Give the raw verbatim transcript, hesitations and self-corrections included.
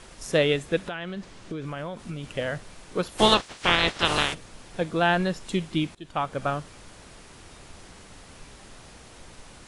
say is that Diamond, who is my only care, was full of fairy delight, a gladness too deep to talk about.